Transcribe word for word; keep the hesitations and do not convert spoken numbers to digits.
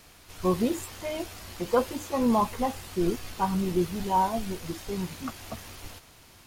Oriste est officiellement classé parmi les villages de Serbie.